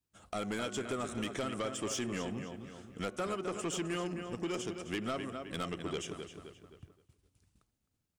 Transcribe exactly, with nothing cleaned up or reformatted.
על מנת שתן לך מכאן ועד שלושים יום, ונתן לה בתוך שלושים יום מקודשת, ואם לאו אינה מקודשת.